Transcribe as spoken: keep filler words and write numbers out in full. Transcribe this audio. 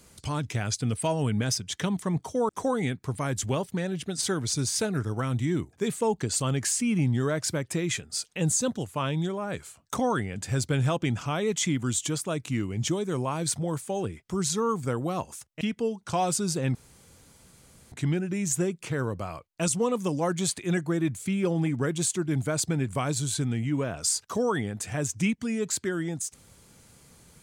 Podcast and the following message come from Cor- Corient provides wealth management services centered around you. They focus on exceeding your expectations and simplifying your life. Corient has been helping high achievers just like you enjoy their lives more fully, preserve their wealth, people, causes, and communities they care about. As one of the largest integrated fee-only registered investment advisors in the U S, Corient has deeply experienced